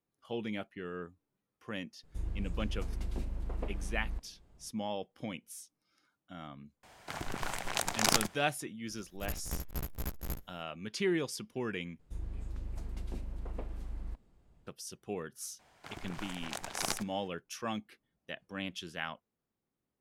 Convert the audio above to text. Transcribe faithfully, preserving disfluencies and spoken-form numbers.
holding up your print in a bunch of exact small points. Um, and so thus it uses less uh, material supporting of supports. It can be a smaller trunk that branches out